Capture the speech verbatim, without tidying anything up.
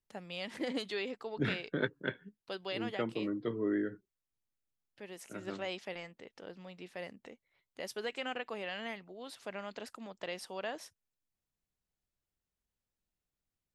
también. Yo dije como que, pues bueno, Un ya que, campamento judío. pero es que es Ajá. re diferente, todo es muy diferente. Después de que nos recogieron en el bus, fueron otras como tres horas